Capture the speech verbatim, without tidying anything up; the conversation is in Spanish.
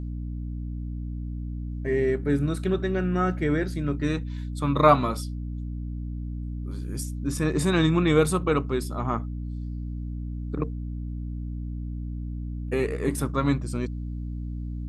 Eh, pues no es que no tengan nada que ver, sino que son ramas. Pues, Es, es- es en el mismo universo, pero pues, ajá. Pero, eh, exactamente, son